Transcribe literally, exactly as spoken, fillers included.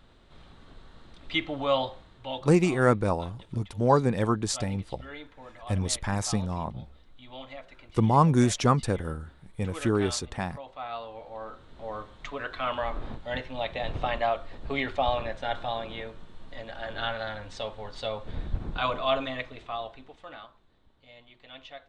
People will Lady Arabella looked more than ever disdainful and was passing on. The mongoose jumped at her in a furious attack. Profile or, or, or Twitter camera or anything like that and find out who you're following that's not following you, and, and on and on and so forth. So I would automatically follow people for now, and you can uncheck